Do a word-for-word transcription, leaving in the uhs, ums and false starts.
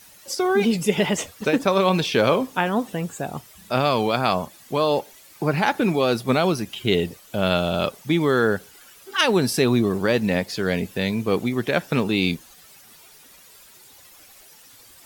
story? You did. Did I tell it on the show? I don't think so. Oh, wow. Well, what happened was when I was a kid, uh, we were, I wouldn't say we were rednecks or anything, but we were definitely